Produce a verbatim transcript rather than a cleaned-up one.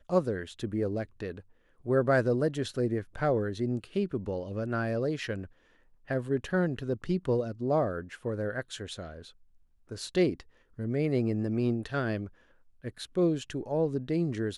others to be elected, whereby the legislative powers incapable of annihilation have returned to the people at large for their exercise, the state remaining in the meantime exposed to all the dangers